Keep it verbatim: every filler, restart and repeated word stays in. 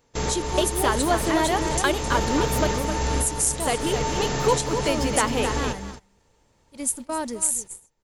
एक चालू असणारं आणि आधुनिक साठी मी खूप उत्तेजित आहे. It is the borders.